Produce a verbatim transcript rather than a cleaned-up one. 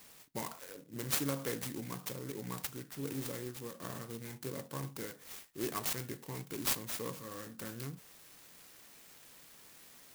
Bon, même s'il a perdu au match aller, au match retour, ils arrivent à remonter la pente et en fin de compte, ils s'en sortent euh, gagnants.